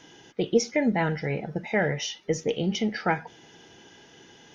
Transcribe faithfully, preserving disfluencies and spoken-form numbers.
The eastern boundary of the parish is the ancient track.